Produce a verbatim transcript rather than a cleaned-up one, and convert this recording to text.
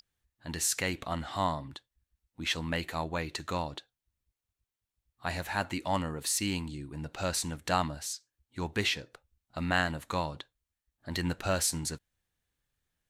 and escape unharmed, we shall make our way to God. I have had the honor of seeing you in the person of Damas, your bishop, a man of God, and in the persons of